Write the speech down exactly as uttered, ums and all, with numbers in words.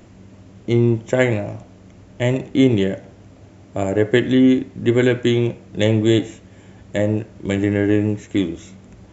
in China and India are rapidly developing language and Mandarin skills